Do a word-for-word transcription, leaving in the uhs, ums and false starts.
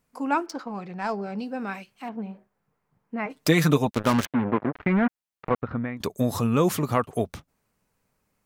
coulanter geworden. Nou, uh, niet bij mij. Echt niet. Nee. Tegen de Rotterdammers in beroep gingen, trad de gemeente ongelooflijk hard op.